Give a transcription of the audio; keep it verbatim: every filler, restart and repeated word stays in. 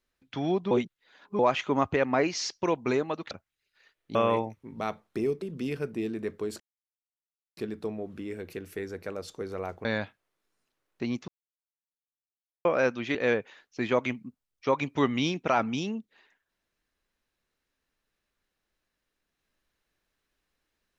tudo. Oi. Eu acho que o Mbappé é mais problema do que... Não, o Mbappé, eu tenho birra dele depois que ele tomou birra, que ele fez aquelas coisas lá com... É. Tem tudo. É, do jeito, é, vocês joguem, joguem por mim, pra mim.